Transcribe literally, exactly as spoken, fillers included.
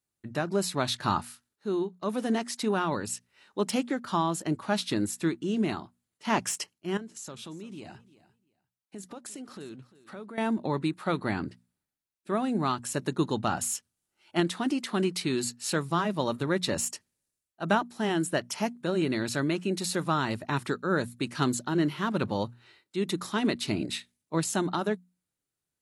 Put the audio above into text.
Douglas Rushkoff, who, over the next two hours, will take your calls and questions through email, text, and social media. His books include Program or Be Programmed, Throwing Rocks at the Google Bus, and twenty twenty-two's Survival of the Richest, about plans that tech billionaires are making to survive after Earth becomes uninhabitable due to climate change or some other